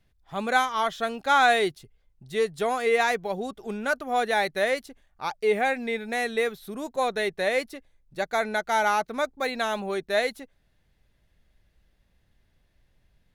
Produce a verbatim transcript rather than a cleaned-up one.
हमरा आशंका अछि जे जँ एआई बहुत उन्नत भऽ जाइत अछि आ एहन निर्णय लेब शुरू कऽ दैत अछि जकर नकारात्मक परिणाम होइत अछि।